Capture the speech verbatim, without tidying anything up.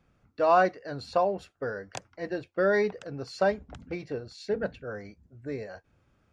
Died in Salzburg and is buried in the Saint Peter's Cemetery there.